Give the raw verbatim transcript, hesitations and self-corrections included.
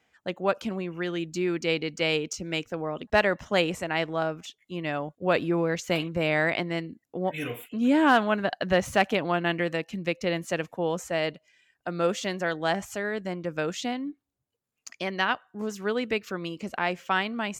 like, what can we really do day to day to make the world a better place? And I loved, you know, what you were saying there. And then, Beautiful. yeah, one of the, the second one under the convicted instead of cool said, emotions are lesser than devotion. And that was really big for me because I find my,